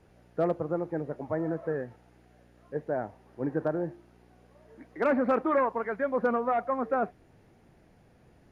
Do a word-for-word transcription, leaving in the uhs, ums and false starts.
todas las personas que nos acompañan este, esta bonita tarde. Gracias, Arturo, porque el tiempo se nos va. ¿Cómo estás?